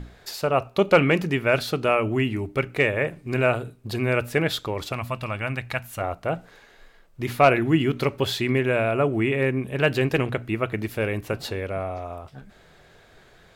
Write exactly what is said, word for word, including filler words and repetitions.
sarà totalmente diverso da Wii U, perché nella generazione scorsa hanno fatto la grande cazzata di fare il Wii U troppo simile alla Wii e, e la gente non capiva che differenza c'era.